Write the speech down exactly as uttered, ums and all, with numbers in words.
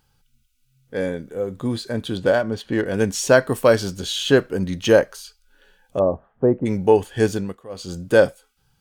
And uh, Goose enters the atmosphere and then sacrifices the ship and dejects, uh, faking both his and Macross's death.